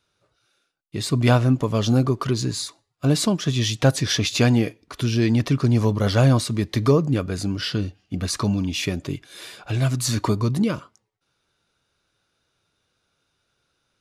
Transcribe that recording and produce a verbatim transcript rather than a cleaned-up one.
jest objawem poważnego kryzysu. Ale są przecież i tacy chrześcijanie, którzy nie tylko nie wyobrażają sobie tygodnia bez mszy i bez komunii świętej, ale nawet zwykłego dnia.